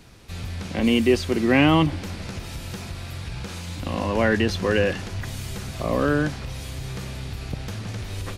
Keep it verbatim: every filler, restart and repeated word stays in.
I need this for the ground. Oh, the wire disc for the power.